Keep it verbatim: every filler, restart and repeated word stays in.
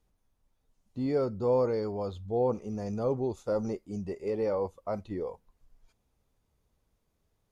Diodore was born in a noble family in the area of Antioch.